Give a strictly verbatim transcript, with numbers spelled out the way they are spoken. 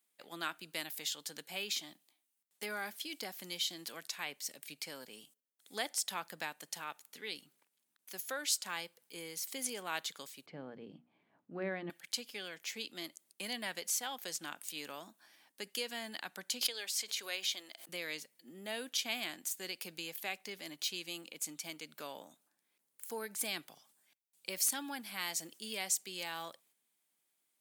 It will not be beneficial to the patient. There are a few definitions or types of futility. Let's talk about the top three. The first type is physiological futility, wherein a particular treatment in and of itself is not futile, but given a particular situation, there is no chance that it could be effective in achieving its intended goal. For example, if someone has an E S B L